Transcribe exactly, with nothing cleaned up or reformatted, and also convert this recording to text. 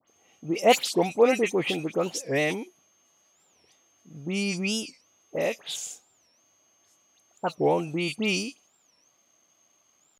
The x component equation becomes m dvx upon dt